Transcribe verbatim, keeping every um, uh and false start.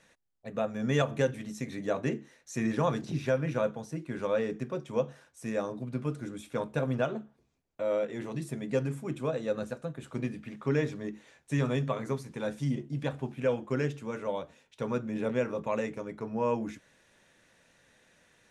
Et bah, mes meilleurs gars du lycée que j'ai gardé, c'est des gens avec qui jamais j'aurais pensé que j'aurais été pote, tu vois. C'est un groupe de potes que je me suis fait en terminale. Euh, et aujourd'hui, c'est mes gars de fou, et tu vois, et il y en a certains que je connais depuis le collège, mais tu sais, il y en a une par exemple, c'était la fille hyper populaire au collège, tu vois, genre, j'étais en mode, mais jamais elle va parler avec un mec comme moi, ou je